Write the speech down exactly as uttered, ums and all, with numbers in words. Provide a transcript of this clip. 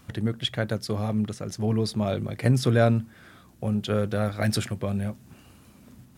die Möglichkeit dazu haben, das als Volos mal, mal kennenzulernen und äh, da reinzuschnuppern, ja.